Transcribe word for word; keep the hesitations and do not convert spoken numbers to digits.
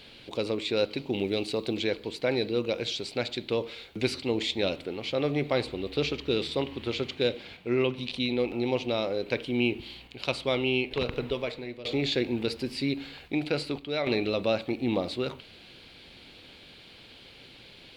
Ukazał się artykuł mówiący o tym, że jak powstanie droga S szesnaście, to wyschną śniardwy. No szanowni Państwo, no troszeczkę rozsądku, troszeczkę logiki, no nie można takimi hasłami torpedować najważniejszej inwestycji infrastrukturalnej dla Warmii i Mazur.